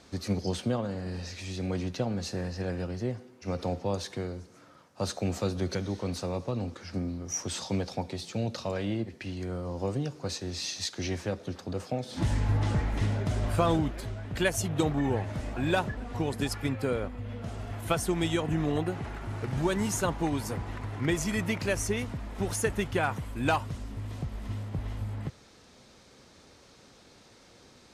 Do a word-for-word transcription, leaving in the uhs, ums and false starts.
C'est une grosse merde, excusez-moi du terme, mais c'est la vérité. Je m'attends pas à ce que, à ce qu'on me fasse de cadeaux quand ça va pas, donc il faut se remettre en question, travailler et puis euh, revenir, quoi. C'est ce que j'ai fait après le Tour de France. Fin août, classique d'Hambourg, la course des sprinteurs. Face aux meilleurs du monde, Bouhanni s'impose, mais il est déclassé pour cet écart, là.